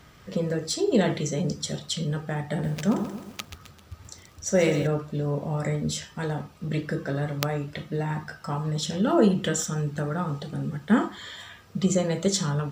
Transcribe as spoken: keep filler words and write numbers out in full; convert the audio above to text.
కింద వచ్చి ఇలా డిజైన్ ఇచ్చారు చిన్న ప్యాటర్న్తో. సో ఎల్లో, బ్లూ, ఆరెంజ్ అలా బ్రిక్ కలర్, వైట్, బ్లాక్ కాంబినేషన్లో ఈ డ్రెస్ అంతా కూడా ఉంటుందన్నమాట. డిజైన్ అయితే చాలా